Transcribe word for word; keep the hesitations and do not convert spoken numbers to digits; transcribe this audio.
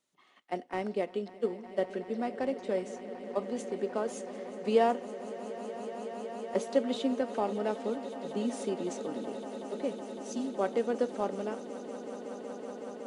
And I'm getting two, that will be my correct choice. Obviously, because we are establishing the formula for these series only. Okay, see, whatever the formula